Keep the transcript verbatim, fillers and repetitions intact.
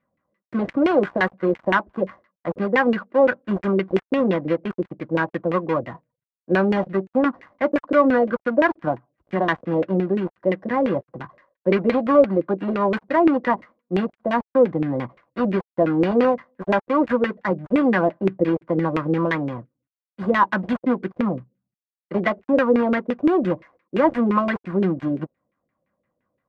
Смешные ушастые цапки, а с недавних пор и землетрясения две тысячи пятнадцатого года. Но между тем это скромное государство, вчерашнее индуистское королевство, приберегло для пытливого странника нечто особенное и, без сомнения, заслуживает отдельного и пристального внимания. Я объясню почему. Редактированием этой книги я занималась в Индии.